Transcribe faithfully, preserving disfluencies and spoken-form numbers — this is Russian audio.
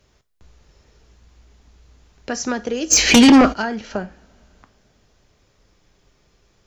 посмотреть фильм альфа